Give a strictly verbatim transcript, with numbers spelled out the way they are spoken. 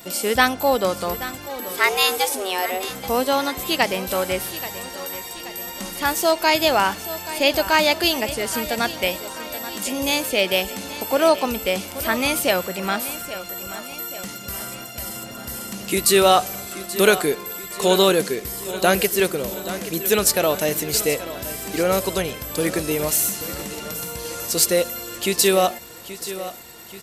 集団行動とさんねん女子による向上の月が伝統です。三層会では生徒会役員が中心となっていち、にねん生で心を込めてさんねん生を送ります。宮中は努力、行動力、団結力のみっつの力を大切にしていろんなことに取り組んでいます。そして宮中は